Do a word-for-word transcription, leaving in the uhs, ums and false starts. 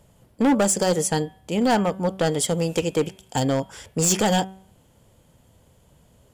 のバスガイドさんっていうのは、もっとあの庶民的で、あの、身近な